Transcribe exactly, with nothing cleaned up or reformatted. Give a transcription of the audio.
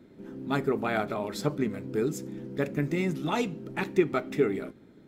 microbiota or supplement pills that contains live active bacteria